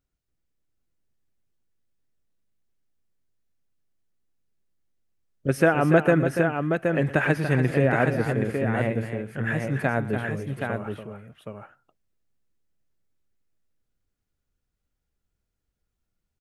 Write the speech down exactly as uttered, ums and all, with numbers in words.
بس هي عامة بس هي عامة انت حاسس ان في عدل في في النهائي؟ انا حاسس ان في عدل شوية بصراحة. بصراحة